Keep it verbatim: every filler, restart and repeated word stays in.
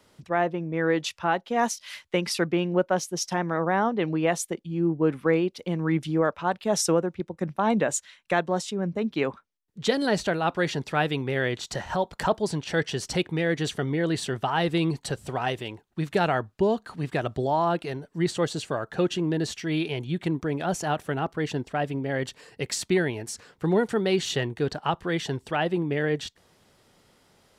Thriving Marriage podcast. Thanks for being with us this time around. And we ask that you would rate and review our podcast so other people can find us. God bless you and thank you. Jen and I started Operation Thriving Marriage to help couples and churches take marriages from merely surviving to thriving. We've got our book, we've got a blog and resources for our coaching ministry, and you can bring us out for an Operation Thriving Marriage experience. For more information, go to Operation Thriving Marriage.